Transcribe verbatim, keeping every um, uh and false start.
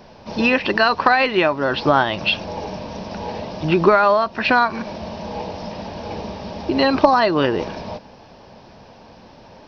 You used to go crazy over those things. Did you grow up or something? You didn't play with it.